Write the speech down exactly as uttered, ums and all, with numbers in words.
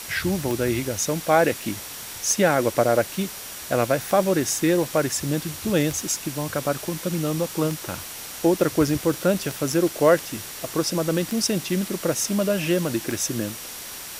chuva ou da irrigação pare aqui. Se a água parar aqui, ela vai favorecer o aparecimento de doenças que vão acabar contaminando a planta. Outra coisa importante é fazer o corte aproximadamente um centímetro para cima da gema de crescimento.